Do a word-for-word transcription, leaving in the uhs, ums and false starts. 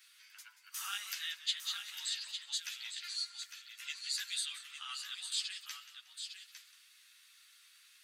In this episode, I'll demonstrate, I'll demonstrate